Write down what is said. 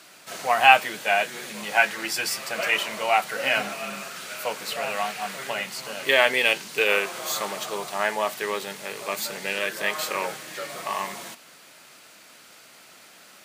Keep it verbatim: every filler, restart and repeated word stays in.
weren't happy with that, and you had to resist the temptation and go after him and focus rather on, on the play instead. Yeah, I mean, I, the so much little time left. There wasn't uh, less than a minute, I think. So. Um,